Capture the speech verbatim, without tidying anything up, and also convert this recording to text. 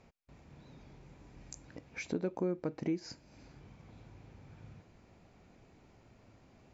что такое патрис